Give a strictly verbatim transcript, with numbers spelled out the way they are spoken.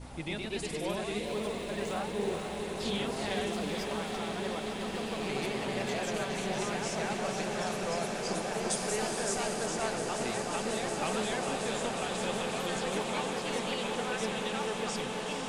E dentro desse fórum ele foi localizado quinhentos reais a vez. Os preços pesados, pesados. A mulher confessou para